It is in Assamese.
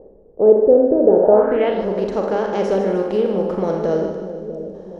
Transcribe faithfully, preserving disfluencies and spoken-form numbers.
অত্যন্ত দাঁতৰ পীড়াত ভুগি থকা এজন ৰোগীৰ মুখমণ্ডল